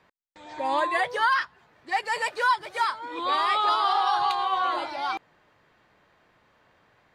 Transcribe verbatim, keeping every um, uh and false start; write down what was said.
Trời ghê chưa? Ghê ghê ghê chưa? Ghê chưa? Ghê chưa? Ghê chưa?